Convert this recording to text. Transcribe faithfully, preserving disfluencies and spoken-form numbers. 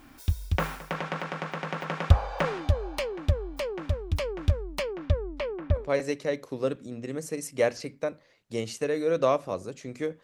Yapay zekâyı kullanıp indirme sayısı gerçekten gençlere göre daha fazla. Çünkü